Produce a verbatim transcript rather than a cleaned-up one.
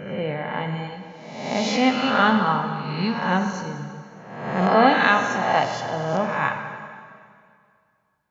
and I came along. I'm going out to fetch a little hat.